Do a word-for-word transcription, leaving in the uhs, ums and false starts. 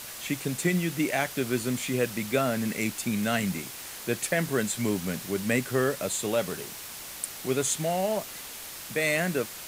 She continued the activism she had begun in eighteen ninety. The temperance movement would make her a celebrity. With a small band of